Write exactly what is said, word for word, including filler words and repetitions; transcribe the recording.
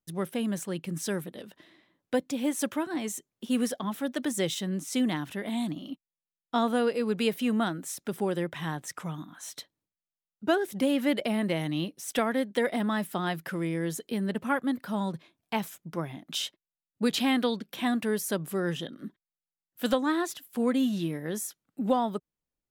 were famously conservative, but to his surprise, he was offered the position soon after Annie, although it would be a few months before their paths crossed. Both David and Annie started their M I five careers in the department called F Branch, which handled counter-subversion. For the last forty years, while the